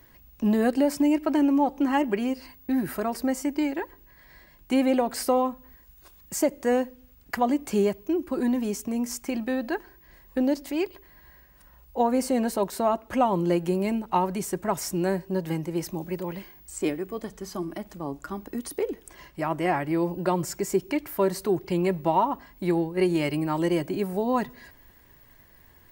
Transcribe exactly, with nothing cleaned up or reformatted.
Nødløsninger på denne måten her blir uforholdsmessig dyre. De vil også sette kvaliteten på undervisningstilbudet under tvil. Og vi synes også at planleggingen av disse plassene nødvendigvis må bli dårlig. Ser du på dette som et valgkamputspill? Ja, det er det jo ganske sikkert, for Stortinget ba jo regjeringen allerede i vår